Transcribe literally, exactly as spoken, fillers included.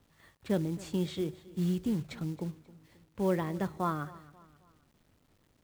这门亲事一定成功，不然的话，